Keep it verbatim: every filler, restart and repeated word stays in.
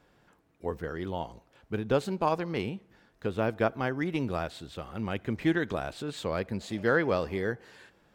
or very long. But it doesn't bother me because I've got my reading glasses on, my computer glasses, so I can see very well here.